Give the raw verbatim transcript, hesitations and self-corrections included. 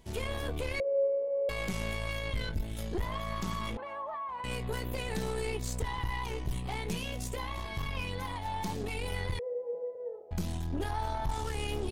You keep let me wake with you each day, and each day let me live knowing